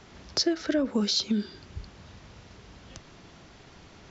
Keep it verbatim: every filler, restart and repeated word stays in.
цифра восемь